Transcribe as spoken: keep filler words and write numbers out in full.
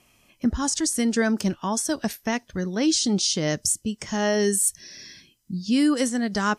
Imposter syndrome can also affect relationships because you as an adoptee